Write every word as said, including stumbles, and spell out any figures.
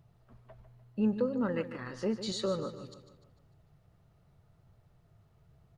Intorno alle case ci sono